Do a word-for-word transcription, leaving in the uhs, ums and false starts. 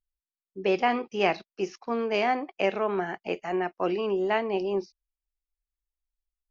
Berantiar Pizkundean Erroma eta Napolin lan egin zuen.